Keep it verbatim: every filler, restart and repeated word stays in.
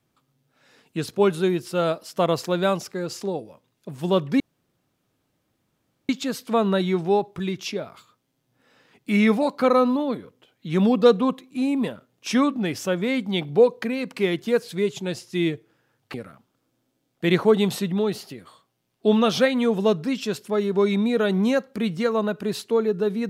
используется старославянское слово «владычество на его плечах». И его коронуют, ему дадут имя «Чудный советник, Бог крепкий, Отец вечности мира». Переходим в седьмой стих. «Умножению владычества его и мира нет предела на престоле Давида,